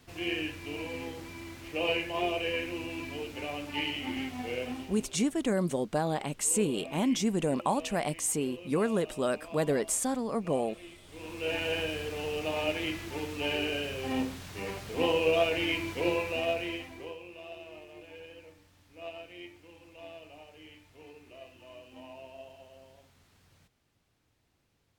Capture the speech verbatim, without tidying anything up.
With Juvederm Volbella X C and Juvederm Ultra X C, your lip look, whether it's subtle or bold,